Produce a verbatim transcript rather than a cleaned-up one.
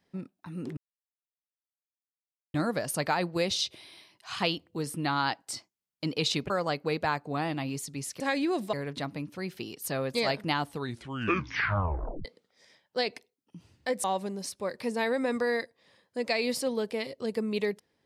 I'm nervous. Like, I wish height was not an issue. But like way back when, I used to be scared, how you scared of jumping three feet. So it's yeah. like now three, three. Like, it's all in the sport. Because I remember, like, I used to look at like a meter